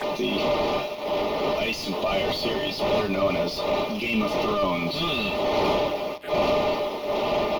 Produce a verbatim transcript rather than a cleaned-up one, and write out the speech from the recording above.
The Ice and Fire series, better known as Game of Thrones. Mm.